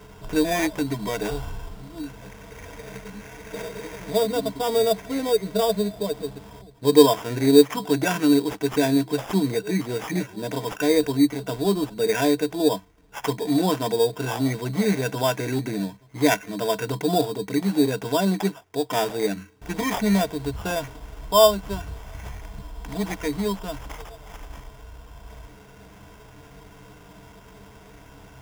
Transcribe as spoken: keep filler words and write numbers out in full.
They want to do butter. Можна так само на спину і зразу відкочити. Водолаз Андрій Левчук одягнений у спеціальний костюм, який, з його слів, не пропускає повітря та воду, зберігає тепло, щоб можна було у крижаній воді рятувати людину. Як надавати допомогу до приїзду рятувальників, показує. Підручні методи – це палиця, будь-яка гілка.